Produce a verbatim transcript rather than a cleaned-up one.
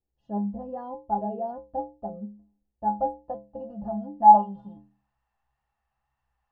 ಶ್ರದ್ಧೆಯ ಪರಯ ತಪ್ತಂ ತಪಸ್ತತ್ತ್ರಿವಿಧಂ ನರೈಃ।